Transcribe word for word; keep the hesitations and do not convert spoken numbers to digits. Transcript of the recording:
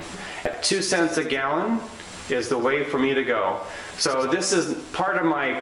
At two cents a gallon is the way for me to go. So this is part of my